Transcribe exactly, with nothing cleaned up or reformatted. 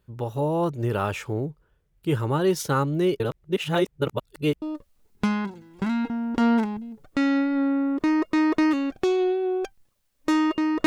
बहुत निराश हूँ कि हमारे सामने दिशाही दरवाजे